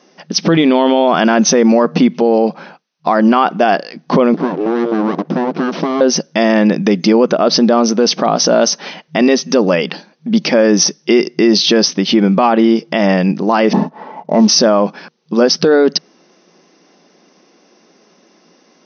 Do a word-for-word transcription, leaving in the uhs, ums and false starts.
It's pretty normal, and I'd say more people are not that quote-unquote and they deal with the ups and downs of this process, and it's delayed because it is just the human body and life. And so let's throw t-